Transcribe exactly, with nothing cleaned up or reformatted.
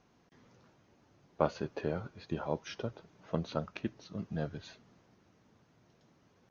Basseterre ist die Hauptstadt von Sankt Kitts und Nevis.